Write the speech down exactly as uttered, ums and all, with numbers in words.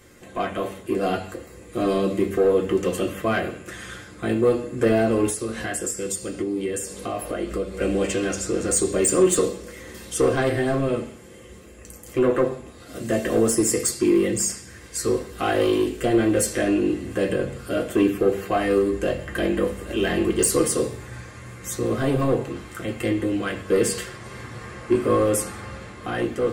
part of Iraq uh, before two thousand five. I worked there also as a search for two years after I got promotion as a supervisor also. So I have a lot of that overseas experience. So I can understand that uh, uh, three, four, five, that kind of languages also. So I hope I can do my best, because I thought